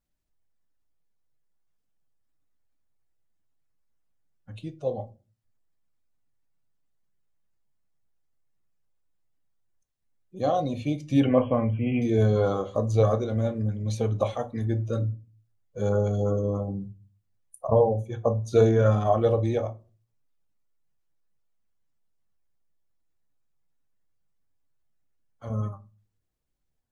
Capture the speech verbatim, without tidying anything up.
اكيد طبعا. يعني في كتير، مثلا في آه، حد زي عادل امام من الناس اللي بتضحكني جدا. اه. آه، في حد زي علي ربيع. آه،